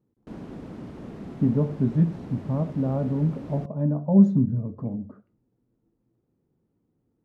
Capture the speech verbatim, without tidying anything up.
Jedoch besitzt die Farbladung auch eine Außenwirkung.